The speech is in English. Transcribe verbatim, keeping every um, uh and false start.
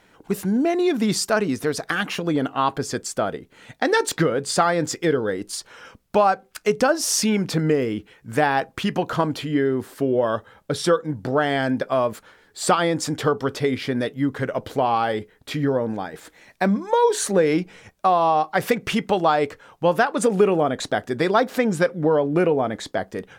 With many of these studies, there's actually an opposite study. And that's good. Science iterates. But it does seem to me that people come to you for a certain brand of science interpretation that you could apply to your own life. And mostly, uh, I think people like, well, that was a little unexpected. They like things that were a little unexpected.